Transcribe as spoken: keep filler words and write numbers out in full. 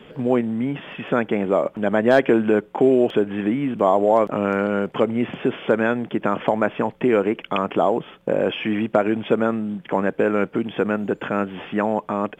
mois et demi, six cent quinze heures. La manière que le cours se divise va avoir un premier six semaines qui est en formation théorique en classe, euh, suivi par une semaine qu'on appelle un peu une semaine de transition entre